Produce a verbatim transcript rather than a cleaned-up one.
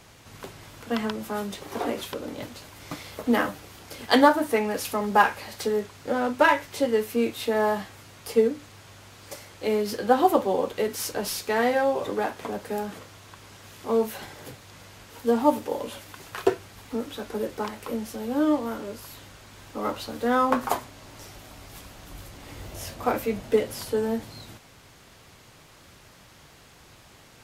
but I haven't found the place for them yet. Now, another thing that's from Back to the uh, Back to the Future two is the hoverboard. It's a scale replica of the hoverboard. Oops, I put it back inside out. That was or upside down. There's quite a few bits to this.